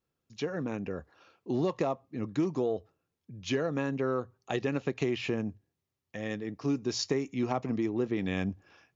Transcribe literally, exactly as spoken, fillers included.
gerrymander, look up, you know, Google gerrymander identification and include the state you happen to be living in.